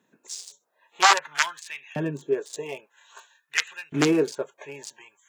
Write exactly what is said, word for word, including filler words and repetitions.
Here at Mount Saint Helens we are seeing different layers of trees being